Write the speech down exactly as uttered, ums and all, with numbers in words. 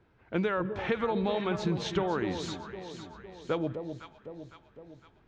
And there are pivotal moments in stories that will